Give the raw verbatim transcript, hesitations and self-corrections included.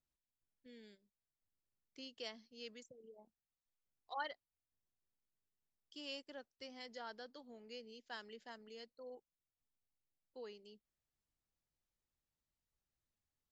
हम्म। ठीक है, ये भी सही है। और केक रखते हैं, ज्यादा तो होंगे नहीं, फैमिली फैमिली है तो। कोई नहीं।